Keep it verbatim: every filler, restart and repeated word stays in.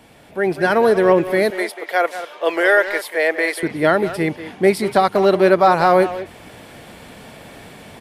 brings not only their own fan base, but kind of America's fan base with the Army team. Macy, talk a little bit about how it